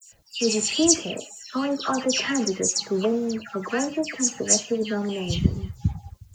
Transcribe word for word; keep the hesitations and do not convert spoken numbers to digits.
He has heated five other candidates to win a Grover Conservative nomination.